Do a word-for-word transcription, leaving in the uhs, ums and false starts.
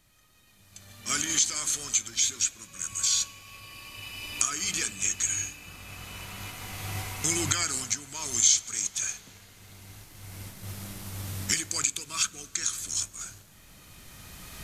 Ali está a fonte dos seus problemas. A Ilha Negra. Um lugar onde o mal espreita. Ele pode tomar qualquer forma.